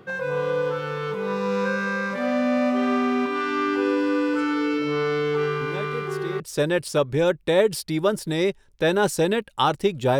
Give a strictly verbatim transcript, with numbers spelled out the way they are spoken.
United states senate સભ્ય Ted સ્ટીવન્સને તેના senate આર્થિક જાહેરાત